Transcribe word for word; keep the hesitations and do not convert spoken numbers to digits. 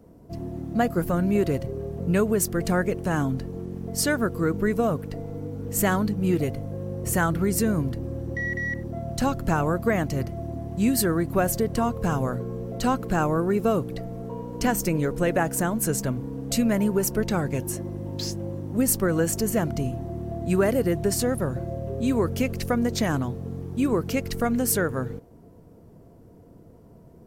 Microphone muted. No whisper target found. Server group revoked. Sound muted. Sound resumed. Talk power granted. User requested talk power. Talk power revoked. Testing your playback sound system. Too many whisper targets. Psst. Whisper list is empty. You edited the server. You were kicked from the channel. You were kicked from the server.